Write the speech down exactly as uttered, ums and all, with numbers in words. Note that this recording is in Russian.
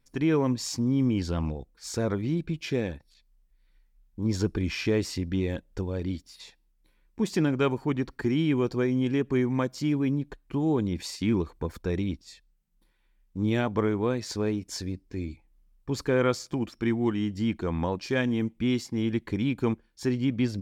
стрелом сними замок, сорви печать. Не запрещай себе творить. Пусть иногда выходит криво твои нелепые мотивы, никто не в силах повторить. Не обрывай свои цветы. Пускай растут в приволье диком, молчанием, песней или криком среди безбрежных